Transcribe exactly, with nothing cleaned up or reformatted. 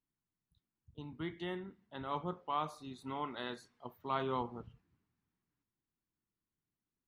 In Britain, an overpass is known as a flyover.